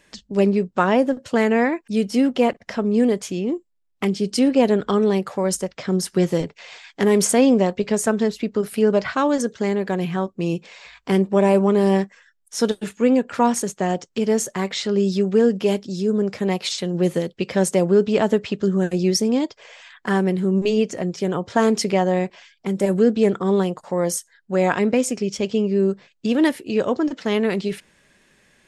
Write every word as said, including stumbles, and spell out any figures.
When you buy the planner, you do get community and you do get an online course that comes with it. And I'm saying that because sometimes people feel, but how is a planner going to help me? And what I want to sort of bring across is that it is actually, you will get human connection with it, because there will be other people who are using it um, and who meet and, you know, plan together. And there will be an online course where I'm basically taking you, even if you open the planner and you